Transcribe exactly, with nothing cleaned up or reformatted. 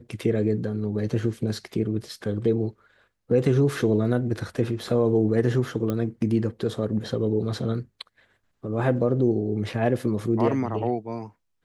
كتيرة جدا، وبقيت أشوف ناس كتير بتستخدمه. بقيت أشوف شغلانات بتختفي بسببه، وبقيت أشوف شغلانات جديدة بتظهر بسببه مثلا. فالواحد برضو مش عارف المفروض حوار يعمل ايه. مرعوب اه.